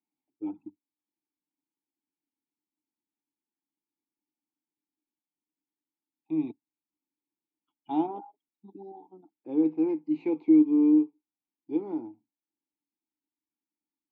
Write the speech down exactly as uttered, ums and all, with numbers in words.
Hı hı. Hıı. Ha! Evet, evet, diş atıyordu, değil mi?